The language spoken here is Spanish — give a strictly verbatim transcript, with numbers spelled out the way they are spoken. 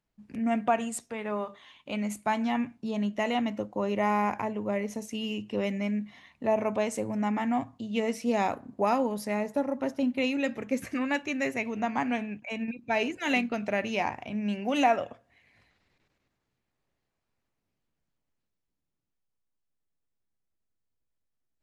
no en París, pero en España y en Italia me tocó ir a, a lugares así que venden la ropa de segunda mano y yo decía, wow, o sea, esta ropa está increíble porque está en una tienda de segunda mano. En, en mi país no la encontraría en ningún lado.